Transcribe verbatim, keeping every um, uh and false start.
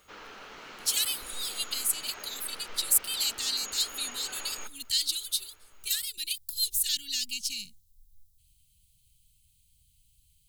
જ્યારે હું અહીં બેસીને કોફીની ચુસ્કી લેતા લેતા વિમાનોને ઉડતા જોઉં છું ત્યારે મને ખૂબ સારું લાગે છે.